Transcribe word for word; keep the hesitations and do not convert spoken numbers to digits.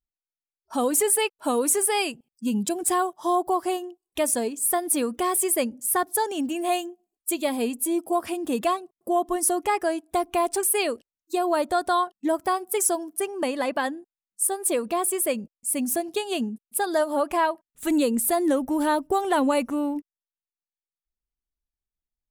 好消息，好消息！迎中秋賀國慶，吉水新潮家私城十周年店慶，即日起至國慶期間，過半數家具特價促銷，優惠多多，落單即送精美禮品。新潮家私城誠信經營，質量可靠，歡迎新老顧客光臨惠顧。